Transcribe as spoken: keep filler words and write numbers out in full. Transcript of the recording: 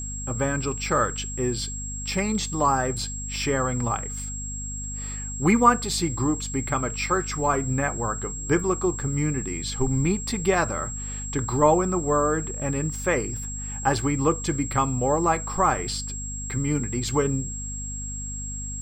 Evangel Church is Changed Lives, Sharing Life. We want to see groups become a church-wide network of biblical communities who meet together to grow in the Word and in faith as we look to become more like Christ, communities when